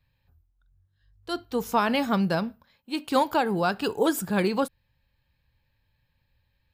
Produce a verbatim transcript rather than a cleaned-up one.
तो तूफान हमदम ये क्यों कर हुआ कि उस घड़ी वो